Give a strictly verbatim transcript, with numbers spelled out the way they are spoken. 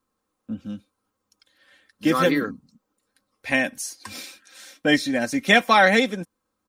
Mm-hmm. Give him here. Pence. Thanks, you Nasty. Campfire Haven